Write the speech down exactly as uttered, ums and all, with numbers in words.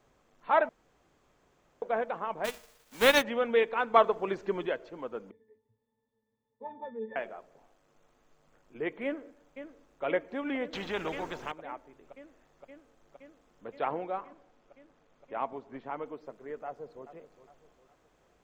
हर तो कहेगा हाँ भाई मेरे जीवन में एकांत बार तो पुलिस की मुझे अच्छी मदद मिली, कौन कौन मिल जाएगा आपको। लेकिन कलेक्टिवली ये चीजें लोगों के सामने आती नहीं। मैं चाहूंगा कि आप उस दिशा में कुछ सक्रियता से सोचें।